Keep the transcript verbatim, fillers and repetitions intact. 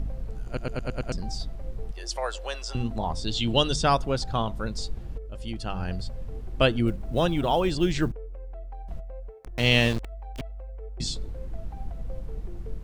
As far as wins and losses, you won the Southwest Conference a few times, but you would one you'd always lose your and